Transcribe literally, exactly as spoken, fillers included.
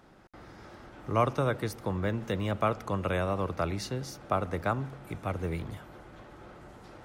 L'horta d'aquest convent tenia part conreada d'hortalisses, part de camp i part de vinya.